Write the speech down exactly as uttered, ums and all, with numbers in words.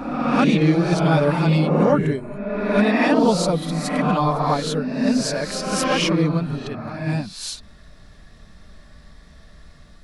Honeydew is neither honey nor dew, but an animal substance given off by certain insects, especially when hunted by ants.